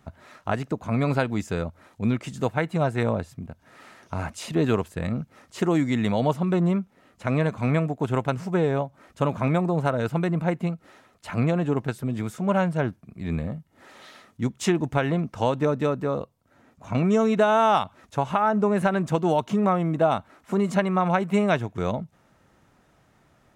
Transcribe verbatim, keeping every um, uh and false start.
아직도 광명 살고 있어요. 오늘 퀴즈도 파이팅 하세요. 하셨습니다. 아, 칠 회 졸업생. 칠오육일 님. 어머, 선배님. 작년에 광명 붙고 졸업한 후배예요. 저는 광명동 살아요. 선배님 파이팅. 작년에 졸업했으면 지금 스물한 살이네. 육칠구팔 님. 더뎌뎌뎌. 광명이다. 저 하안동에 사는 저도 워킹맘입니다. 훈이찬님 맘 화이팅 하셨고요.